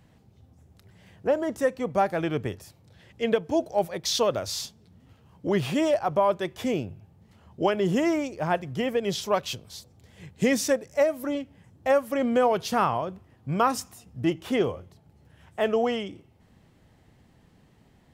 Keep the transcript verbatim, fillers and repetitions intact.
Let me take you back a little bit. In the book of Exodus, we hear about the king. When he had given instructions, he said every, every male child must be killed. And we